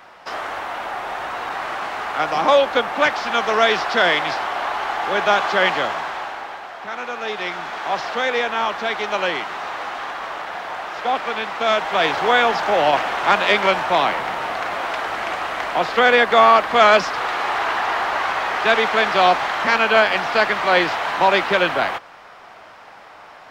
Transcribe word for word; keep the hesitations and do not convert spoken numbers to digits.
And the whole complexion of the race changed with that changeover. Canada leading, Australia now taking the lead. Scotland in third place, Wales four, and England five. Australia go out first. Debbie Flintoff, Canada in second place, Molly Killenbeck.